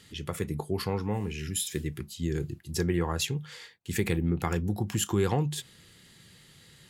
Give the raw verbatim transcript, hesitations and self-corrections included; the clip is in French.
J'ai pas fait des gros changements, mais j'ai juste fait des petits, euh, des petites améliorations, qui fait qu'elle me paraît beaucoup plus cohérente.